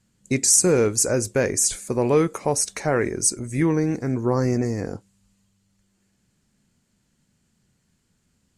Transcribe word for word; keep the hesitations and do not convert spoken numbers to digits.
It serves as base for the low-cost carriers Vueling and Ryanair.